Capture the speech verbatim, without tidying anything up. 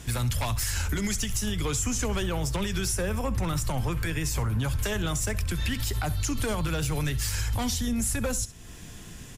vingt-trois. Le moustique tigre sous surveillance dans les Deux-Sèvres. Pour l'instant repéré sur le Niortais, l'insecte pique à toute heure de la journée. En Chine, Sébastien